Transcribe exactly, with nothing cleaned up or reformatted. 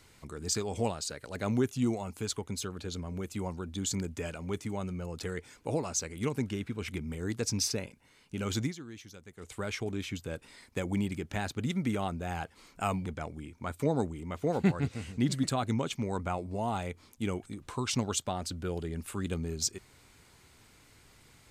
They say, well, hold on a second. Like, I'm with you on fiscal conservatism. I'm with you on reducing the debt. I'm with you on the military. But hold on a second. You don't think gay people should get married? That's insane. You know, so these are issues I think are threshold issues that that we need to get past. But even beyond that, um, about we, my former we, my former party, needs to be talking much more about why, you know, personal responsibility and freedom is